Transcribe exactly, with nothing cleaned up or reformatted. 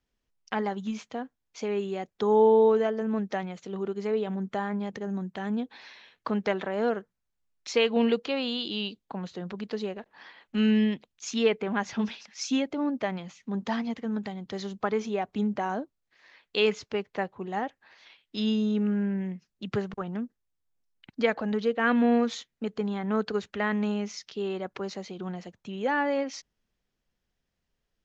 A la vista se veía todas las montañas, te lo juro que se veía montaña tras montaña, conté alrededor, según lo que vi y como estoy un poquito ciega, mm, siete más o menos, siete montañas, montaña tras montaña, entonces eso parecía pintado, espectacular. Y, mm, y pues bueno, ya cuando llegamos me tenían otros planes que era pues hacer unas actividades